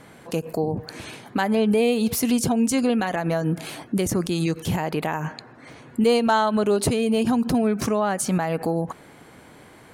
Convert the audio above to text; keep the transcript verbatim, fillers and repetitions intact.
겠고 만일 내 입술이 정직을 말하면 내 속이 유쾌하리라. 내 마음으로 죄인의 형통을 부러워하지 말고